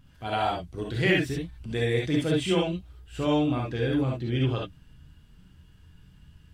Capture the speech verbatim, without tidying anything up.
para protegerse de esta infección son mantener un antivirus